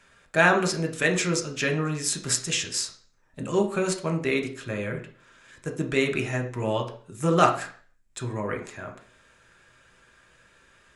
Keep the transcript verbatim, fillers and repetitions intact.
Gamblers and adventurers are generally superstitious, and Oakhurst one day declared that the baby had brought the luck to Roaring Camp.